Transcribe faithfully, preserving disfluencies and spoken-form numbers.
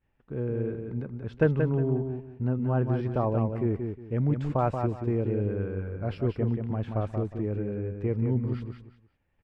uh, estando no, na, no área digital, em que é muito fácil ter, uh, acho eu que é muito mais fácil ter, uh, ter números